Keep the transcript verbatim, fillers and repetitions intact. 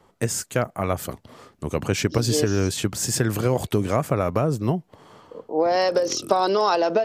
S K à la fin. Donc après, je sais pas yes. si c'est le, si c'est le vrai orthographe à la base, non ? Ouais, bah, c'est pas, non, à la base,